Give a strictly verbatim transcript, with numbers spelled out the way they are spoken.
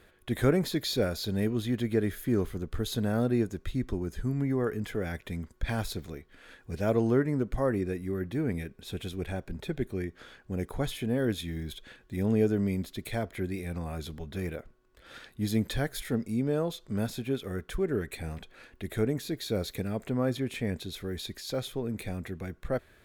Decoding success enables you to get a feel for the personality of the people with whom you are interacting passively, without alerting the party that you are doing it, such as would happen typically when a questionnaire is used, the only other means to capture the analyzable data. Using text from emails, messages, or a Twitter account, decoding success can optimize your chances for a successful encounter by prep.